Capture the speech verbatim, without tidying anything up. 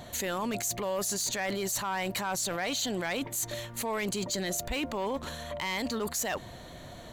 film explores Australia's high incarceration rates for Indigenous people and looks at